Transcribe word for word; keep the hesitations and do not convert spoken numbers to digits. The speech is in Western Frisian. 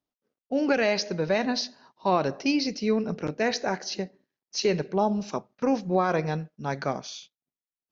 Ûngerêste bewenners hâlde tiisdeitejûn in protestaksje tsjin de plannen foar proefboarringen nei gas.